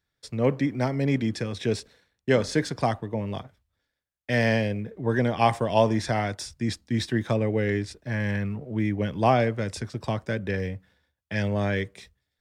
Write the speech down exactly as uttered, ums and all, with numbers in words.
No, de- not many details. Just, yo, six o'clock, we're going live. And we're going to offer all these hats, these these three colorways. And we went live at six o'clock that day. And, like,